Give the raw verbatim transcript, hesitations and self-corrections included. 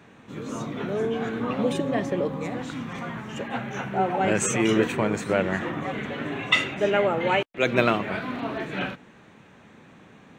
No, mushroom nasa loob niya. So, uh, white Let's see which one is better. Dalawa, white. Plug na lang ako.